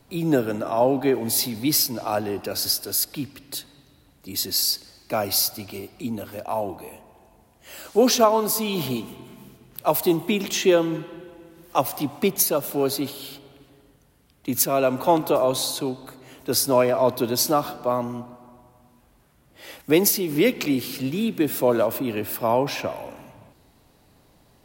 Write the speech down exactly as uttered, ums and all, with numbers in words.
inneren Auge und sie wissen alle, dass es das gibt, dieses geistige innere Auge. Wo schauen Sie hin? Auf den Bildschirm, auf die Pizza vor sich, die Zahl am Kontoauszug, das neue Auto des Nachbarn. Wenn Sie wirklich liebevoll auf Ihre Frau schauen,